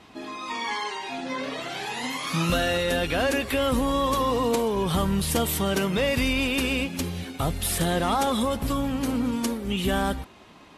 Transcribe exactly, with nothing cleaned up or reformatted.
मैं अगर कहूँ हम सफर मेरी अप्सरा हो तुम या